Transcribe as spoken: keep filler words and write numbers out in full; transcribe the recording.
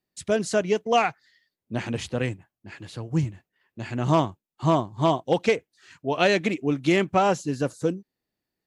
سبنسر يطلع نحن اشترينا، نحن سوينا، نحن ها ها ها اوكي. واي اجري. والجيم باس از ا